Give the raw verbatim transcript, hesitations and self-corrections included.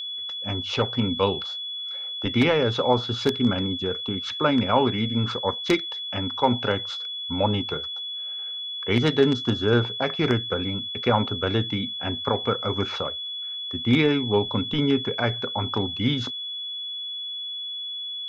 and shocking bills. The D A has asked the city manager to explain how readings are checked and contracts monitored. Residents deserve accurate billing, accountability, and proper oversight. The D A will continue to act until these